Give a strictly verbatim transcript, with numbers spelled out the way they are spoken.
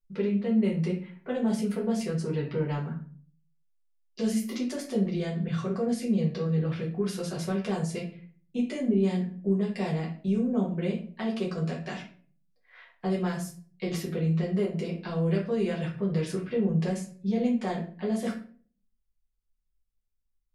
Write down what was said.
superintendente para más información sobre el programa. Los distritos tendrían mejor conocimiento de los recursos a su alcance y tendrían una cara y un nombre al que contactar. Además, el superintendente ahora podía responder sus preguntas y alentar a las escuelas